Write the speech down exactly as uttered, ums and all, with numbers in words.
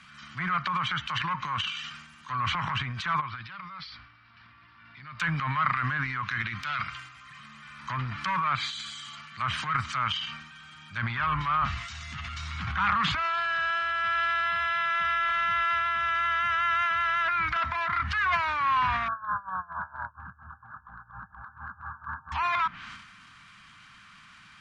Miro a todos estos locos con los ojos hinchados de yardas y no tengo más remedio que gritar con todas las fuerzas de mi alma: ¡Carrusel Deportivo! ¡Hola!